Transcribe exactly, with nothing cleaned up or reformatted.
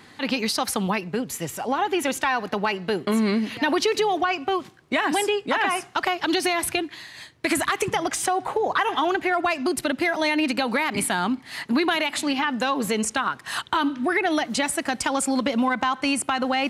To get yourself some white boots. This a lot of these are styled with the white boots. Mm-hmm. Yeah. Now, would you do a white boot, yes. Wendy? Yes. Okay, okay. I'm just asking because I think that looks so cool. I don't own a pair of white boots, but apparently I need to go grab me some. We might actually have those in stock. Um, we're gonna let Jessica tell us a little bit more about these, by the way.